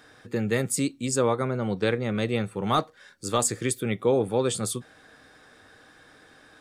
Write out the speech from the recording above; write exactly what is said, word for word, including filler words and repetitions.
тенденции и залагаме на модерния медиен формат. С вас е Христо Николов, водещ на суд.